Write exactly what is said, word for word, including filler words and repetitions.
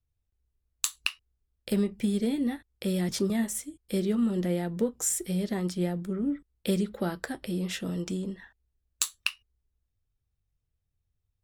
Emipiira ena eya kinyaatsi eri omunda ya bokisi ey'erangi ya bururu erikwaka ey'enshonda ina.